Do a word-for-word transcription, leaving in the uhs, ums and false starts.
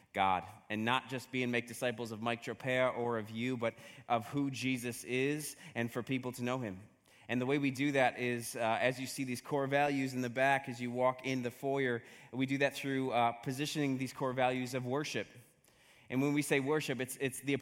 God, and not just be and make disciples of Mike Tropea or of you, but of who Jesus is and for people to know him. And the way we do that is, uh, as you see these core values in the back as you walk in the foyer, we do that through uh, positioning these core values of worship. And when we say worship, it's it's the